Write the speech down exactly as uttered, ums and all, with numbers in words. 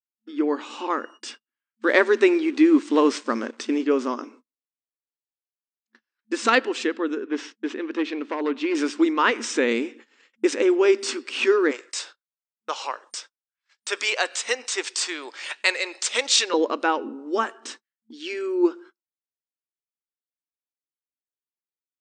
your heart, for everything you do flows from it. And he goes on. Discipleship, or the, this, this invitation to follow Jesus, we might say, is a way to curate the heart, to be attentive to and intentional about what you